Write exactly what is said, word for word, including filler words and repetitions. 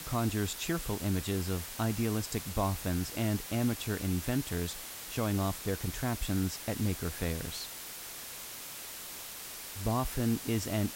conjures cheerful images of idealistic boffins and amateur inventors showing off their contraptions at maker fairs. Boffin is an